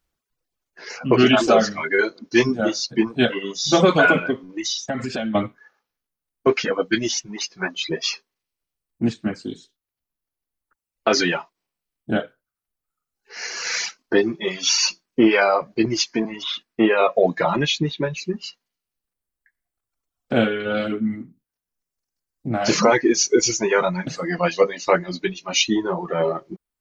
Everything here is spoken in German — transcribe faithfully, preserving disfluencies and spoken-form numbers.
Okay, Würde ich andere sagen. Frage. Bin Ja, ich, bin ja. ich Doch, doch, doch, doch, äh, doch. nicht, Kann sich einbauen. okay, aber bin ich nicht menschlich? Nicht menschlich. Also ja. Ja. Bin ich eher, bin ich, bin ich eher organisch nicht menschlich? Ähm, Die nein. Frage ist, es ist eine Ja- oder Nein-Frage, weil ich wollte nicht fragen, also bin ich Maschine oder